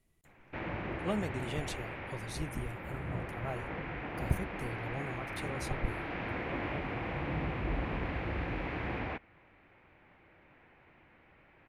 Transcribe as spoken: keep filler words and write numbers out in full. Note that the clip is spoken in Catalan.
La negligència o desídia en el treball que afecte la bona marxa del servei.